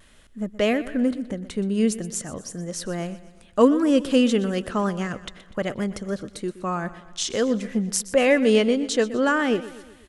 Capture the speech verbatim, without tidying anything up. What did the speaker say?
The bear permitted them to amuse themselves in this way, only occasionally calling out, when it went a little too far, "Children, spare me an inch of life!"